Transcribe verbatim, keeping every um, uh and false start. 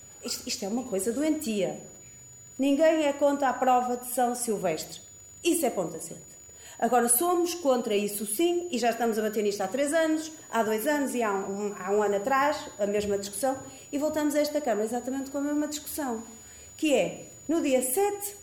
Isto, isto é uma coisa doentia. Ninguém é contra a prova de São Silvestre. Isso é ponto assente. Agora, somos contra isso sim, e já estamos a bater nisto há três anos, há dois anos e há um, há um ano atrás, a mesma discussão, e voltamos a esta Câmara exatamente com a mesma discussão, que é, no dia sete